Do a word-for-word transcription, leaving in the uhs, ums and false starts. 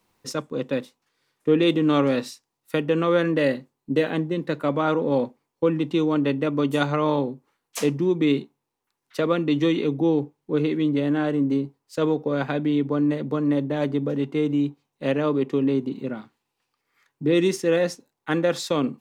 sappo e tati to leydi Norwes. Fedde Nowel nde nde andinta kabaru o holliti wonde debbo jahrowo e duuɓi caɓanɗe joyi e goo o heɓi jeenari ndi sabu ko haɓi bonne bonne daji baɗeteɗi e rewɓe to leydi Iran. Berit Rees Anderson